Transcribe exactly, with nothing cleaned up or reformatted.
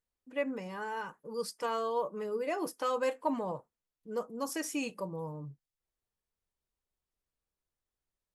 Siempre me ha gustado, me hubiera gustado ver como, no, no sé si como